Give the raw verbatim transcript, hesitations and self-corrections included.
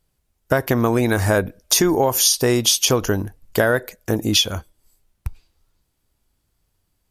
Beck and Melina had two off-stage children, Garrick and Isha.